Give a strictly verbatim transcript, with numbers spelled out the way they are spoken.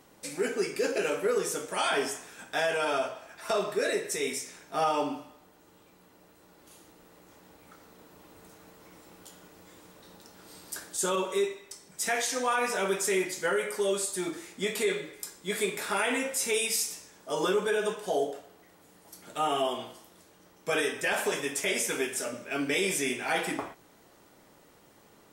Really good. I'm really surprised at uh, how good it tastes. Um, so it texture-wise, I would say it's very close to. You can you can kind of taste a little bit of the pulp, um, but it definitely the taste of it's amazing. I could.